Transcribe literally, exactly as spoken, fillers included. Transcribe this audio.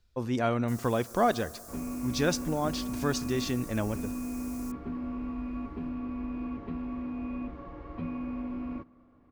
of the I O N for Life project. We just launched the first edition, and I want to